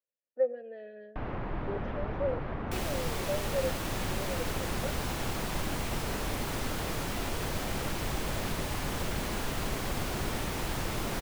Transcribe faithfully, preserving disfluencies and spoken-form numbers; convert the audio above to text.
그러면은 뭐 장소, 파티 이런 거를 잡는 게 좋을까?